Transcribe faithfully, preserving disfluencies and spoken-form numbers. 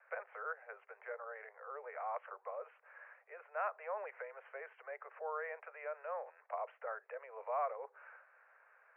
Spencer has been generating early Oscar buzz, is not the only famous face to make a foray into the unknown. Pop star Demi Lovato